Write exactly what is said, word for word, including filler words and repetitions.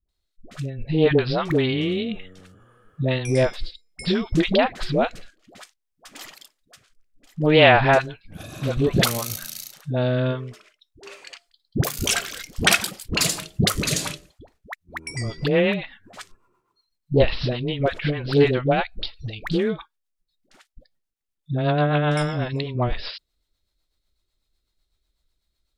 Then here the zombie. Then we have two pickaxe, what? Oh yeah, I had the broken one. Um, okay. Yes, I need my translator back. Thank you. Uh, I need my